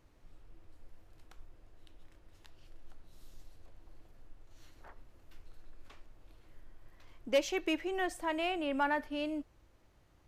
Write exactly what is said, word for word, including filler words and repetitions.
দেশের বিভিন্ন স্থানে নির্মাণাধীন